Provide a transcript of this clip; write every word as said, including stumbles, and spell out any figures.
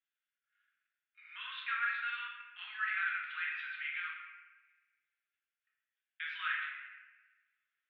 Most guys, though, already have it inflated since Vigo. It's like,